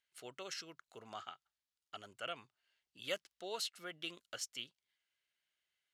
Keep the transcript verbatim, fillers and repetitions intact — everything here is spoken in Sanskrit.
फोटोशूट् कुर्मः अनन्तरं यत् पोस्ट् वेड्डिङ्ग् अस्ति